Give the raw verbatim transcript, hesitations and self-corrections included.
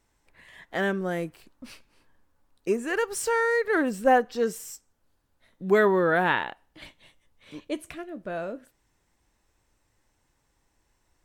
And I'm like, is it absurd or is that just where we're at? It's kind of both.